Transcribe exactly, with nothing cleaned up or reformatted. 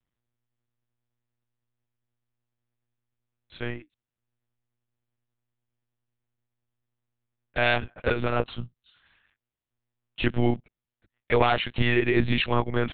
Sim. É, exato. Tipo, eu acho que existe um argumento